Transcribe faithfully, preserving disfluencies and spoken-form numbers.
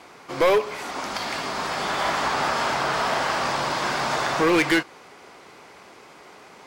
boat. Really good.